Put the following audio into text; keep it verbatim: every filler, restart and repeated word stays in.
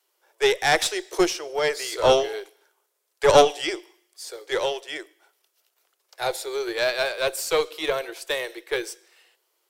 They actually push away the so old, good. the old you, so the good. old you. Absolutely, I, I, that's so key to understand, because